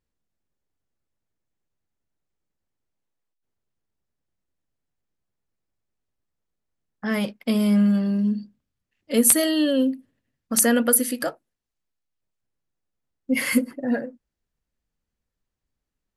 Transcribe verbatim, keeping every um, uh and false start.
Ay, em, ¿es el Océano Pacífico?